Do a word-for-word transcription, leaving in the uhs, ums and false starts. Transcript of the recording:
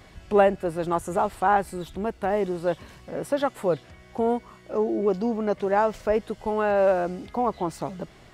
plantas, as nossas alfaces, os tomateiros, a, a, seja o que for, com o adubo natural feito com a, com a consolda.